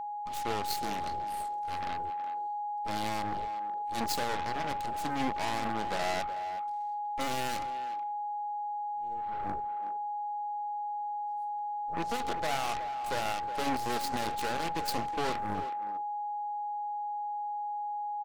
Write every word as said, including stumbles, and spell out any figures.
for Steve. Um, and so I want to continue on with that. And when we think about uh, things of this nature, I think it's important